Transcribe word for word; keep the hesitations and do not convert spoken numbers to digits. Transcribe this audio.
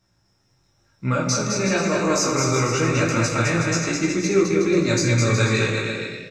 Мы обсудили ряд вопросов разоружения, транспарентности и пути укрепления взаимного доверия.